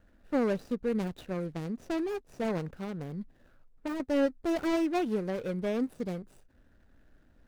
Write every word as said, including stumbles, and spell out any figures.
For supernatural events are not so uncommon. Rather, they are irregular in their incidence.